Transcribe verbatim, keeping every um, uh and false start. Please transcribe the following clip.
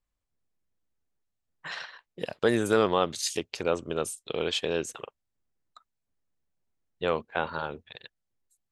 Ya ben izlemem abi, çilek, kiraz, biraz öyle şeyler izlemem. Yok ha abi.